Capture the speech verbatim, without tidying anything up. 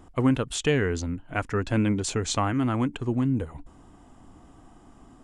I went upstairs, and after attending to Sir Simon, I went to the window.